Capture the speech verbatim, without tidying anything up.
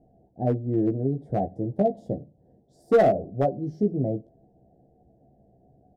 a urinary tract infection. So, what you should make